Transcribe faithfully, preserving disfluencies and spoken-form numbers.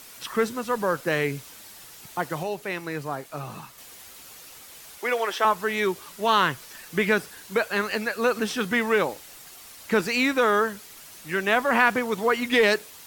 It's Christmas or birthday. Like the whole family is like, ugh. We don't want to shop for you. Why? Because, and, and let's just be real. Because either you're never happy with what you get,